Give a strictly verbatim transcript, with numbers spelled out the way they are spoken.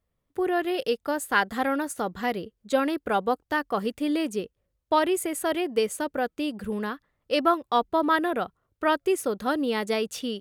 ପୁରରେ ଏକ ସାଧାରଣ ସଭାରେ ଜଣେ ପ୍ରବକ୍ତା କହିଥିଲେ ଯେ, ପରିଶେଷରେ ଦେଶ ପ୍ରତି ଘୃଣା ଏବଂ ଅପମାନର ପ୍ରତିଶୋଧ ନିଆଯାଇଛି ।